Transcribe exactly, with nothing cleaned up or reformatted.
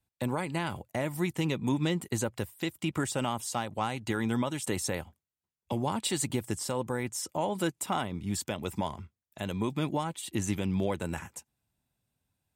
And right now, everything at Movement is up to fifty percent off site-wide during their Mother's Day sale. A watch is a gift that celebrates all the time you spent with Mom, and a Movement watch is even more than that.